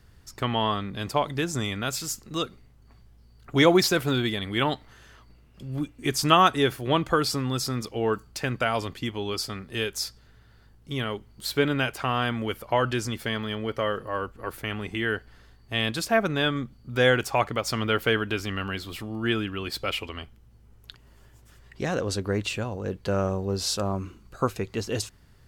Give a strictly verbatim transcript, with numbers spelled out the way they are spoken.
come on and talk Disney. And that's just, look, we always said from the beginning, we don't, we, it's not if one person listens or ten thousand people listen. It's, you know, spending that time with our Disney family and with our, our, our family here, and just having them there to talk about some of their favorite Disney memories was really, really special to me. Yeah, that was a great show. It uh, was um, perfect. As, as